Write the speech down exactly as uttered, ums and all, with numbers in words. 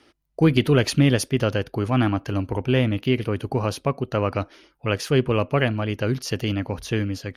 Kuigi tuleks meeles pidada, et kui vanematel on probleeme kiirtoidu kohas pakutavaga, oleks võib-olla parem valida üldse teine koht söömiseks.